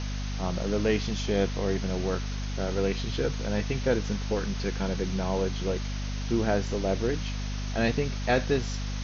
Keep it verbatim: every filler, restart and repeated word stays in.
um, a relationship or even a work uh, relationship. And I think that it's important to kind of acknowledge like who has the leverage. And I think at this